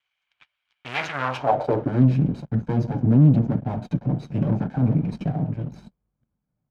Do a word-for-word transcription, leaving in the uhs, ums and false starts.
International corporations are faced with many different obstacles in overcoming these challenges.